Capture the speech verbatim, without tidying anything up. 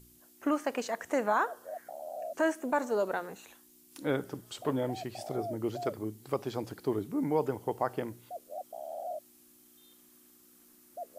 plus jakieś aktywa, to jest bardzo dobra myśl. To przypomniała mi się historia z mojego życia, to był dwa tysiące któryś. Byłem młodym chłopakiem.